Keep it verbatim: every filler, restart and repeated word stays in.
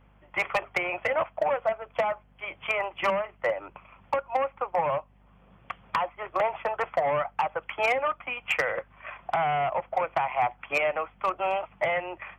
different things. And of course, as a child, she, she enjoys them. But most of all, as you mentioned before, as a piano teacher, uh, of course, I have piano students, and